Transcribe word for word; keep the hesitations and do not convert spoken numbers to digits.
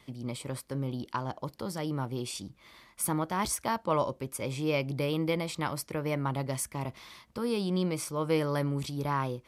než roztomilý, ale o to zajímavější. Samotářská poloopice žije kde jinde než na ostrově Madagaskar. To je jinými slovy lemuří ráj.